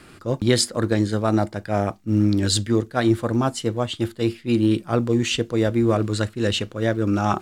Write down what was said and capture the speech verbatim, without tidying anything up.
Jest organizowana taka zbiórka, informacje właśnie w tej chwili albo już się pojawiły, albo za chwilę się pojawią na